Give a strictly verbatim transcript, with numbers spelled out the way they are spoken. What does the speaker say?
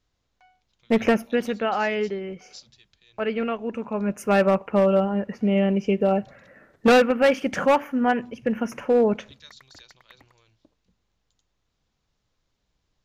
Niklas, bitte beeil dich. Oder Jonaruto kommt mit zwei Wachpowder. Ist mir ja nicht egal. Lol, wo war ich getroffen, Mann? Ich bin fast tot. Niklas, du musst erst noch Eisen holen.